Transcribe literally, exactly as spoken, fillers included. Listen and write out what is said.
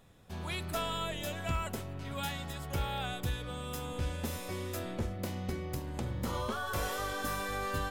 We call you Lord, you are indescribable.